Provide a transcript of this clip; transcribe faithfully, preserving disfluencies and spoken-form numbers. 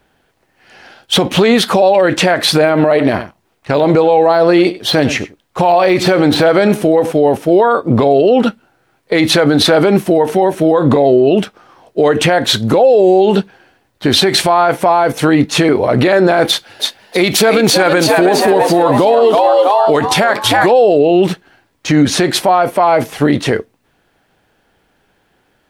So please call or text them right now. Tell them Bill O'Reilly sent you. Call eight seven seven, four four four, GOLD, eight seven seven, four four four, GOLD, or text GOLD to six five five three two. Again, that's eight seven seven, four four four, GOLD, or text GOLD to six five five three two.